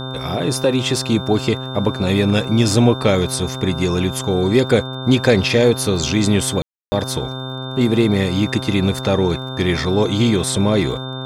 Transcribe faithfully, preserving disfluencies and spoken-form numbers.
А исторические эпохи обыкновенно не замыкаются в пределы людского века, не кончаются с жизнью своих творцов. И время Екатерины второй пережило ее самое.